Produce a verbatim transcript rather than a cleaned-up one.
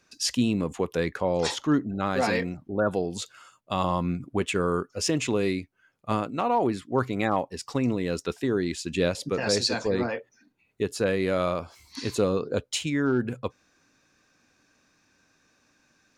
scheme of what they call scrutinizing right. levels, um, which are essentially uh, not always working out as cleanly as the theory suggests, but That's basically exactly right. it's a uh, it's a, a tiered